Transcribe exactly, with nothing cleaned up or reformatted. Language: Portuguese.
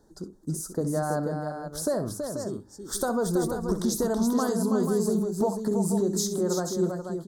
e se calhar, percebes? Percebes? Gostavas de, porque isto era mais uma vez a hipocrisia de esquerda aqui.